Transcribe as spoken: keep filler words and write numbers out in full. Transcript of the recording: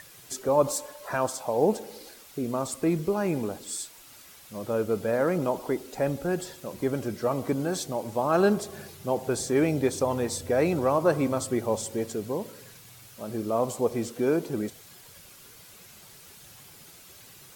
God's household, he must be blameless, not overbearing, not quick-tempered, not given to drunkenness, not violent, not pursuing dishonest gain. Rather, he must be hospitable, one who loves what is good, who is